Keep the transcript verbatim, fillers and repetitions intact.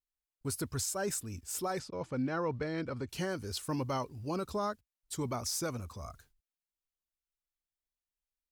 was to precisely slice off a narrow band of the canvas from about one o'clock to about seven o'clock.